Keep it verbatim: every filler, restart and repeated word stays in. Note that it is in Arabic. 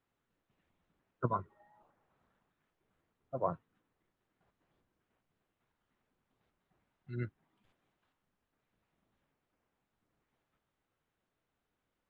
طبعًا، طبعًا. إمم.